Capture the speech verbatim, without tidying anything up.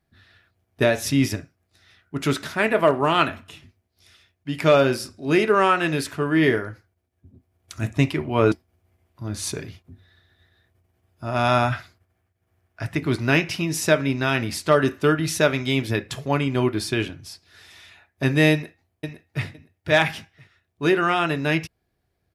that season, which was kind of ironic because later on in his career, I think it was, let's see, uh, I think it was nineteen seventy-nine. He started thirty-seven games, had twenty no decisions. And then in, back later on in nineteen